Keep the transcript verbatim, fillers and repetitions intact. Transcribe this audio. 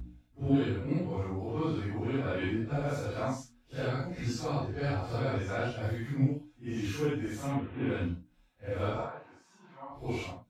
Pour y répondre, je vous propose de découvrir la B D Papa Sapiens, qui raconte l'histoire des pères à travers les âges avec humour et des chouettes dessins de Plévanie. Elle va apparaître le six juin prochain.